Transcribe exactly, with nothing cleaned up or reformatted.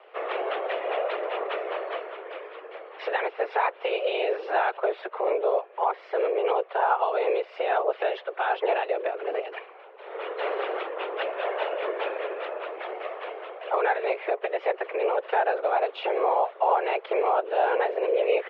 sedamnaest sati i za koju sekundu osam minuta. Ovo je emisija U središtu pažnje Radio Beograda jedan. U narednih pedesetak minuta razgovarat ćemo o nekim od najzanimljivijih